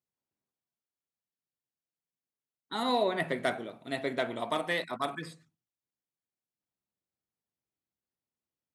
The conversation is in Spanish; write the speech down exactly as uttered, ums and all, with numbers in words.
Ah, oh, un espectáculo, un espectáculo. Aparte, aparte